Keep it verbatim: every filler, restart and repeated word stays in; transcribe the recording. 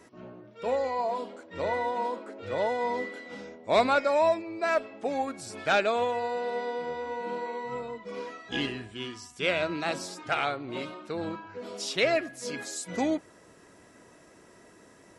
Toc, toc, toc, oh Madonna путь далек. И везде нас там и тут черти в ступ.